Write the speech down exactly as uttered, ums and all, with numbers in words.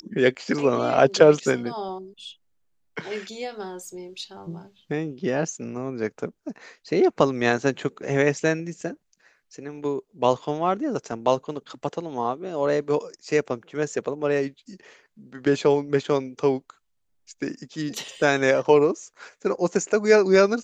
Yakışır sana. Giyerim Açar tabii ki ne seni. olmuş. Ay, giyemez miyim şalvar? He, giyersin ne olacak tabii. Şey yapalım yani sen çok heveslendiysen senin bu balkon vardı ya zaten balkonu kapatalım abi. Oraya bir şey yapalım kümes yapalım. Oraya beş on beş on tavuk işte iki, iki tane horoz. Sen o sesle uyan, uyanırsın